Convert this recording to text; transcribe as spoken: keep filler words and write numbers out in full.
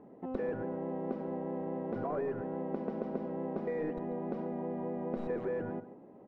ten, nine, eight, seven,